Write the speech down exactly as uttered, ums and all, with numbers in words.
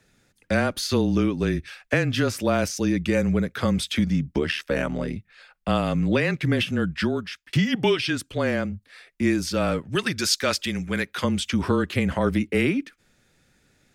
Absolutely. And just lastly, again, when it comes to the Bush family, um, Land Commissioner George P. Bush's plan is uh, really disgusting when it comes to Hurricane Harvey aid.